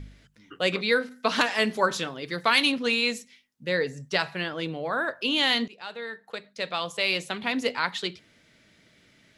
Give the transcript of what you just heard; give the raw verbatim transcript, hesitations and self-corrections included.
Like if you're, unfortunately, if you're finding fleas, there is definitely more. And the other quick tip I'll say is sometimes it actually